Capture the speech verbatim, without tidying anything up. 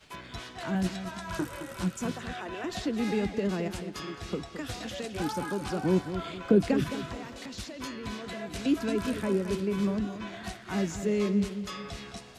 הצד החלש שלי ביותר היה כל כך קשה לי עם שפות זרות, כל כך היה קשה לי ללמוד אנגלית והייתי חייבת ללמוד. אז